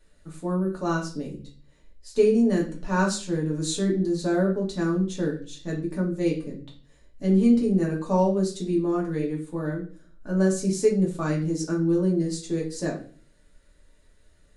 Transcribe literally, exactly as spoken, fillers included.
a former classmate, stating that the pastorate of a certain desirable town church had become vacant, and hinting that a call was to be moderated for him unless he signified his unwillingness to accept.